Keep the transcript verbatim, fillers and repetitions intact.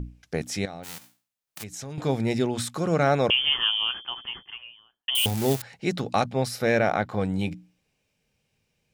Špeciálne. Keď slnko v nedeľu skoro ráno hmlu, je tu atmosféra ako nikdy.